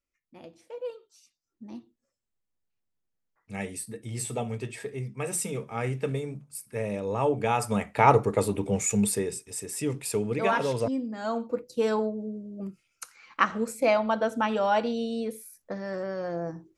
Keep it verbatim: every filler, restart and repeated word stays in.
É diferente, né? Ah, isso, isso dá muita diferença. Mas assim, aí também, é, lá o gás não é caro por causa do consumo ser excessivo, porque você é Eu obrigado a acho usar. que não, porque o, a Rússia é uma das maiores uh,